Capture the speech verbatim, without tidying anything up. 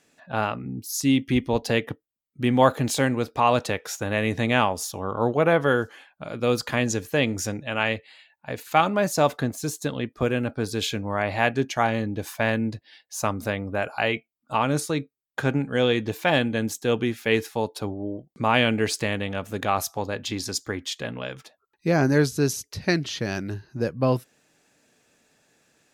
um, see people take be more concerned with politics than anything else, or or whatever, uh, those kinds of things. And and I I found myself consistently put in a position where I had to try and defend something that I honestly couldn't really defend and still be faithful to my understanding of the gospel that Jesus preached and lived. Yeah, and there's this tension that both